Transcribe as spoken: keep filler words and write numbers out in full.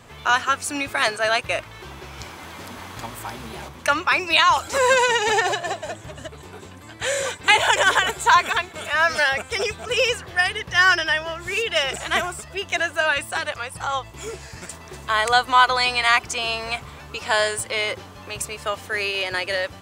I have some new friends. I like it. Come find me out. Come find me out. I don't know how to talk on camera. Can you please write it down and I will read it and I will speak it as though I said it myself. I love modeling and acting because it makes me feel free and I get to